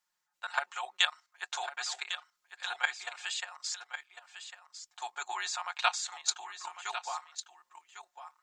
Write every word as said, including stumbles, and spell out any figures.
Den här bloggen är Tobbes fel. Eller möjligen förtjänst. Eller möjligen förtjänst. Tobbe går i samma klass som min storbror Johan.